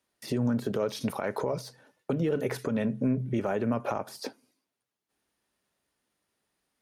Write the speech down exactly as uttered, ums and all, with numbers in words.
Beziehungen zu deutschen Freikorps und ihren Exponenten wie Waldemar Pabst.